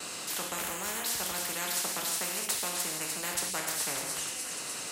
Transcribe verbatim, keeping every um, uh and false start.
Tropes romanes que retirar-se perseguits pels indignats vacceus.